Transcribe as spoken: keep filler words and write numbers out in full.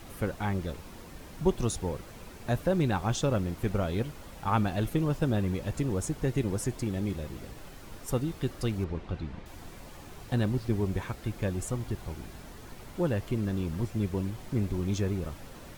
فرانجل. بطرسبورغ الثامن عشر من فبراير عام ألف وثمانمائة وستة وستين ميلاديا. صديقي الطيب القديم، أنا مذنب بحقك لصمت الطويل، ولكنني مذنب من دون جريرة.